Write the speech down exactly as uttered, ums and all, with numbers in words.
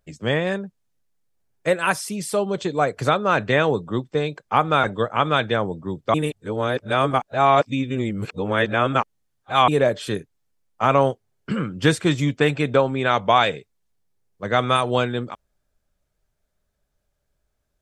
man. And I see so much of like, because I'm not down with groupthink. I'm not. I'm not down with groupthink. The one now I'm not. The one now I'm not. I hear that shit. I don't. Just because you think it, don't mean I buy it. Like I'm not one of them.